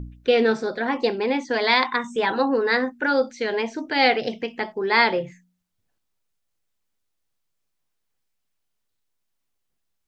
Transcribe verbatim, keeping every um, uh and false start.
que nosotros aquí en Venezuela hacíamos unas producciones súper espectaculares.